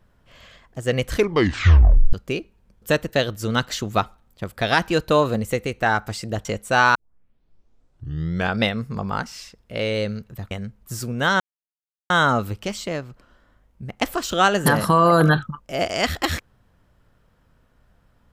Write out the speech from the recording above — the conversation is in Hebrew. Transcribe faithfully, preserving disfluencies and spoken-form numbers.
אז אני אתחיל אותי, קצת יותר תזונה קשובה. עכשיו, קראתי אותו וניסיתי את הפשטת שיצא מהמם ממש. וכן, תזונה וקשב, מאיפה השראה לזה? נכון, נכון. איך, איך?